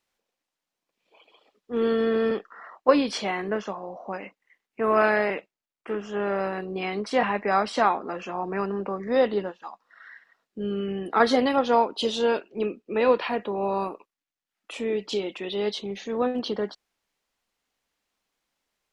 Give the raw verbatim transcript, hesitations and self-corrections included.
嗯，我以前的时候会，因为就是年纪还比较小的时候，没有那么多阅历的时候，嗯，而且那个时候其实你没有太多去解决这些情绪问题的